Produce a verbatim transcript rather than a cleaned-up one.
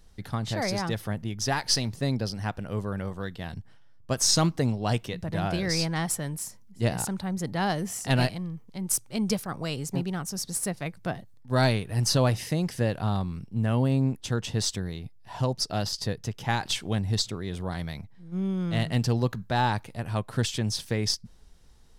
The context sure, yeah. is different. The exact same thing doesn't happen over and over again, but something like it but does. But in theory, in essence, yeah. sometimes it does. And in, I, in, in different ways, maybe not so specific, but. Right. And so I think that um, knowing church history helps us to to catch when history is rhyming mm. and, and to look back at how Christians faced